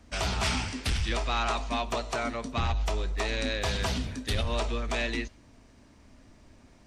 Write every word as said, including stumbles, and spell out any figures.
De Parafa botando pra fuder. Terror dos melis.